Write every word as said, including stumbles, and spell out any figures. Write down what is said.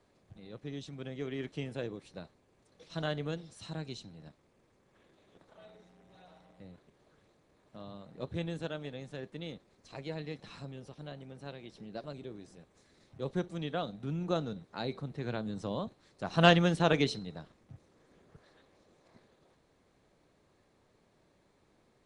네, 옆에 계신 분에게 우리 이렇게 인사해 봅시다. 하나님은 살아계십니다. 네. 어, 옆에 있는 사람이랑 인사했더니 자기 할 일 다 하면서 하나님은 살아계십니다 막 이러고 있어요. 옆에 분이랑 눈과 눈 아이 컨택을 하면서 자, 하나님은 살아계십니다.